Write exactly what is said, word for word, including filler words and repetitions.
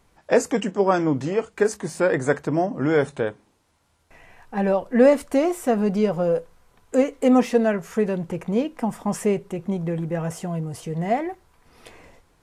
Est-ce que tu pourrais nous dire qu'est-ce que c'est exactement l'E F T? Alors, l'E F T, ça veut dire euh, Emotional Freedom Technique, en français technique de libération émotionnelle.